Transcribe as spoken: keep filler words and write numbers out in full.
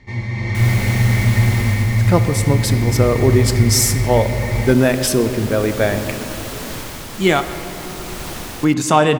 A couple of smoke signals so our audience can spot the next Silicon Valley Bank. Yeah. We decided